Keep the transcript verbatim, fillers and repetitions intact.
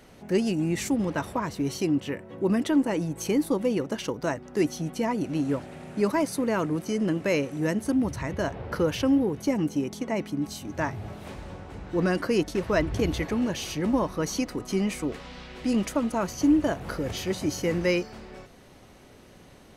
得益于树木的化学性质，我们正在以前所未有的手段对其加以利用。有害塑料如今能被源自木材的可生物降解替代品取代。我们可以替换电池中的石墨和稀土金属，并创造新的可持续纤维。